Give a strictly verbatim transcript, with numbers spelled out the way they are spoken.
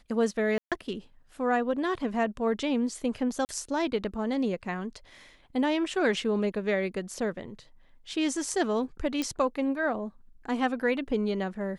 It was very lucky, for I would not have had poor James think himself slighted upon any account, and I am sure she will make a very good servant. She is a civil, pretty-spoken girl. I have a great opinion of her.